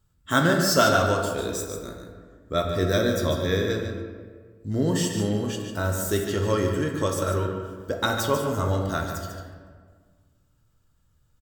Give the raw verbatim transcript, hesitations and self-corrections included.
همه صلوات فرستادن و پدر طاهر مشت مشت از سکه های توی کاسه رو به اطراف حمام پرت کرد.